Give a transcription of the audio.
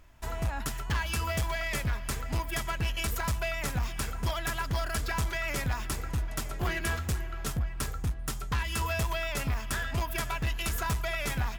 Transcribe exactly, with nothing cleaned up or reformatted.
Are you aware? Move your body, Isabella. Gola la gorro Jamela. Winner. Are you aware? Move your body, Isabella.